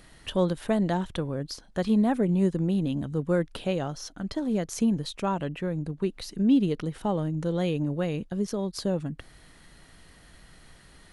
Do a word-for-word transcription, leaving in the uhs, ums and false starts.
told a friend afterwards that he never knew the meaning of the word chaos until he had seen the strata during the weeks immediately following the laying away of his old servant.